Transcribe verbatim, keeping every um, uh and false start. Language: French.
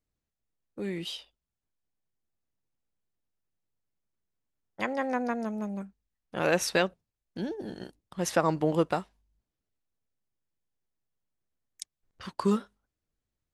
Oui, oui. Miam, miam, miam, miam, miam, miam, miam. On va se faire... Hmm, on va se faire un bon repas. Pourquoi?